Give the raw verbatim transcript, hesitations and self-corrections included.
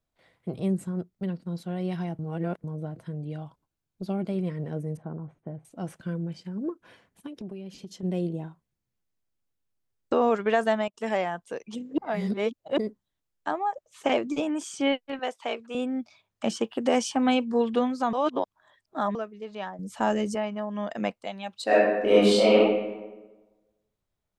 Hani insan bir noktadan sonra ya hayat böyle olmaz zaten diyor. Zor değil yani az insan az ses, az karmaşa ama sanki bu yaş için değil ya. Doğru, biraz emekli hayatı gibi öyle. Ama sevdiğin işi ve sevdiğin e, şekilde yaşamayı bulduğun zaman o da olabilir yani. Sadece hani onu emeklerini yapacağı bir şey yok.